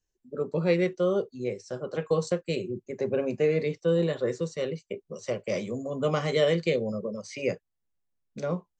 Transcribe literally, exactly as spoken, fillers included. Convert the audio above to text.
grupos hay de todo y esa es otra cosa que, que te permite ver esto de las redes sociales, que, o sea, que hay un mundo más allá del que uno conocía, ¿no?